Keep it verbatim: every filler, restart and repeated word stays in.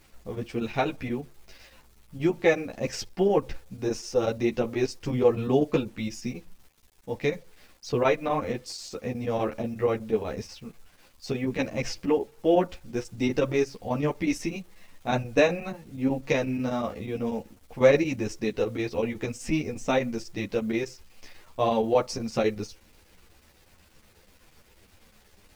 which will help you. You can export this uh, database to your local P C. Okay, so right now it's in your Android device, so you can export this database on your P C, and then you can uh, you know query this database, or you can see inside this database uh, what's inside this